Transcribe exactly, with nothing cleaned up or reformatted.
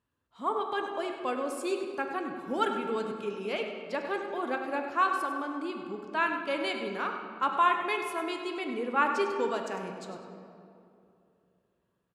हम अपन ओहि पड़ोसीक तखन घोर विरोध केलियैक जखन ओ रखरखाव सम्बन्धी भुगतान कयने बिना अपार्टमेंट समितिमे निर्वाचित होबय चाहैत छल।